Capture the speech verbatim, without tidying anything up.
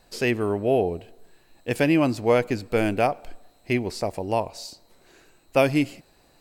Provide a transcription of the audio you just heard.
receive a reward. If anyone's work is burned up, he will suffer loss, though he